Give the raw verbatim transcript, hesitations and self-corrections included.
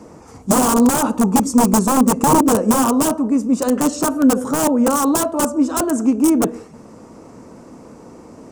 Ja Allah, du gibst mir gesunde Kinder. Ja Allah, du gibst mich eine rechtschaffene Frau. Ja Allah, du hast mich alles gegeben.